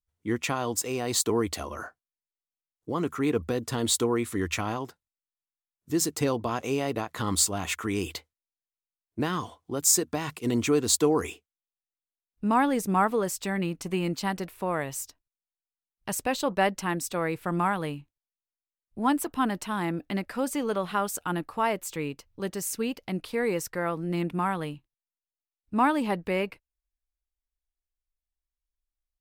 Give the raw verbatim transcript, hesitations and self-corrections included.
your child's A I storyteller. Want to create a bedtime story for your child? Visit talebot A I dot com slash create. Now, let's sit back and enjoy the story. Marley's Marvelous Journey to the Enchanted Forest. A special bedtime story for Marley. Once upon a time, in a cozy little house on a quiet street, lived a sweet and curious girl named Marley. Marley had big,